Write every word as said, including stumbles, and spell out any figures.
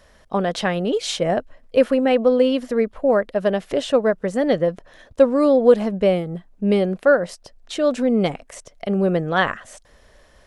On a Chinese ship, if we may believe the report of an official representative, the rule would have been men first, children next, and women last.